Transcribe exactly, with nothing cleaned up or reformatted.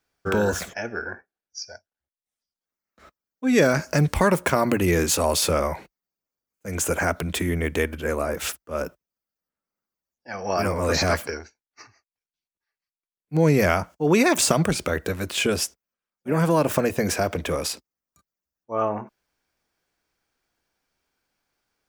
both ever. So. Well, yeah, and part of comedy is also things that happen to you in your day-to-day life, but yeah, well, I don't really have. Well, yeah. Well, we have some perspective. It's just we don't have a lot of funny things happen to us. Well,